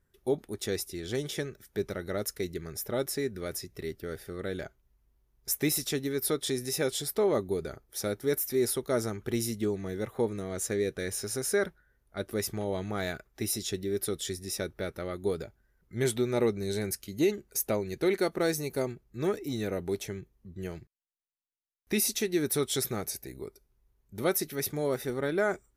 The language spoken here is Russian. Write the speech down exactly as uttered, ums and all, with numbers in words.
об участии женщин в Петроградской демонстрации двадцать третьего февраля. С тысяча девятьсот шестьдесят шестого года, в соответствии с указом Президиума Верховного Совета СССР от восьмого мая тысяча девятьсот шестьдесят пятого года, Международный женский день стал не только праздником, но и нерабочим днем. тысяча девятьсот шестнадцатый год. двадцать восьмого февраля